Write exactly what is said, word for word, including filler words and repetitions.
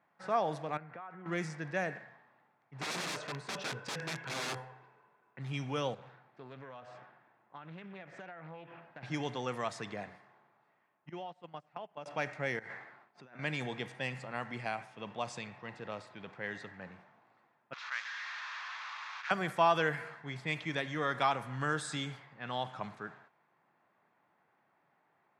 ourselves, but on God who raises the dead. He delivers us from such a deadly power, and He will deliver us. On Him we have set our hope that He will deliver us again. You also must help us by prayer, so that many will give thanks on our behalf for the blessing granted us through the prayers of many. Let's pray. Heavenly Father, we thank You that You are a God of mercy and all comfort.